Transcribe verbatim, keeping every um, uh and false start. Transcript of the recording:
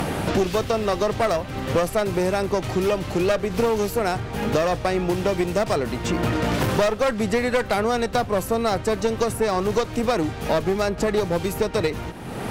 पूर्वतन नगरपाल प्रशांत बेहरा खुल्लम खुल्ला विद्रोह घोषणा दल पर मुंडबिंधा पलटि। बरगढ़ बीजेडी टाणुआ नेता प्रसन्न आचार्य से अनुगत थिबारु अभिमान छाड़ी भविष्य